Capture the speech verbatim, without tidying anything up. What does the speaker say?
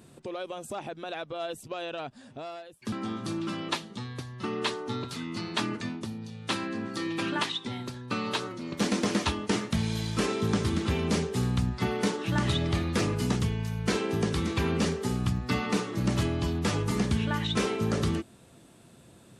ايضا صاحب ملعب اسباير.